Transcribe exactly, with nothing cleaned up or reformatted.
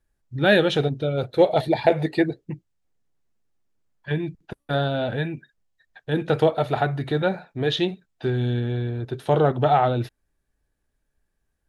لا يا باشا، ده انت توقف لحد كده. انت انت انت توقف لحد كده ماشي، ت- تتفرج بقى على